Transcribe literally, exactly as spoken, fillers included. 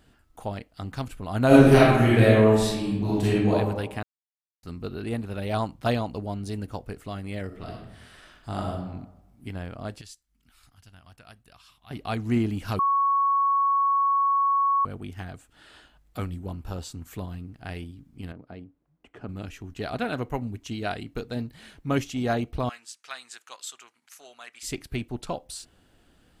quite uncomfortable. I know the cabin crew there obviously will do whatever they can to them, but at the end of the day, aren't they aren't the ones in the cockpit flying the aeroplane. Um, you know, I just, I don't know, I, I, I really hope where we have only one person flying a, you know, a commercial jet. I don't have a problem with G A, but then most G A planes planes have got sort of four, maybe six people tops.